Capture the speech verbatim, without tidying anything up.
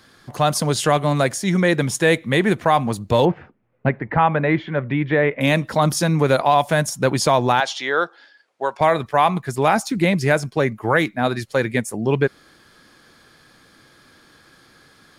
Clemson was struggling. Like, see who made the mistake. Maybe the problem was both. Like the combination of D J and Clemson with an offense that we saw last year were a part of the problem, because the last two games he hasn't played great now that he's played against a little bit